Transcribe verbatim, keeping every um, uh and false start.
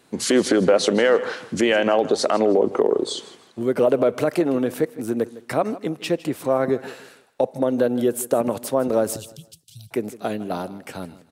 Viel, viel besser, mehr wie ein altes Analog-Chorus. Wo wir gerade bei Plugin und Effekten sind, da kam im Chat die Frage, ob man dann jetzt da noch zweiunddreißig Plugins einladen kann.